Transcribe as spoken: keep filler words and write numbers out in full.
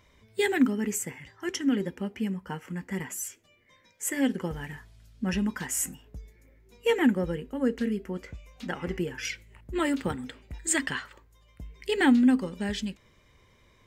Yaman govori Seher, hoćemo li da popijemo kafu na terasi? Seher odgovara, možemo kasnije. Yaman govori, ovo je prvi put da odbijaš moju ponudu za kahvu. Imam mnogo važnijeg